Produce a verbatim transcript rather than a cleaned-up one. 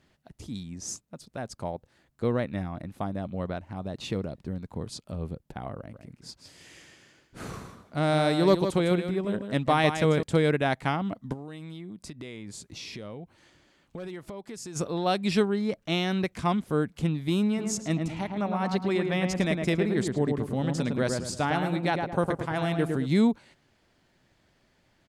a tease. That's what that's called. Go right now and find out more about how that showed up during the course of Power Rankings. Uh, your local, your local Toyota, Toyota dealer, dealer and buy a Toyota dot com bring you today's show. Whether your focus is luxury and comfort, convenience and, and technologically advanced, advanced connectivity, or sporty performance and aggressive styling, we've got the perfect Highlander for you.